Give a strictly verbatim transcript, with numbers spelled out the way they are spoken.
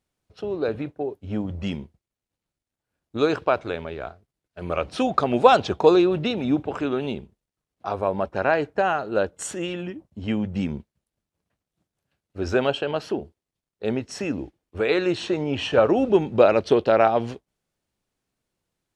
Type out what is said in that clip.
רצו להביא פה יהודים. לא אכפת להם היה. הם רצו כמובן שכל היהודים יהיו פה חילונים. אבל המטרה הייתה להציל יהודים. וזה מה שהם עשו. הם הצילו. ואלה שנשארו בארצות ערב,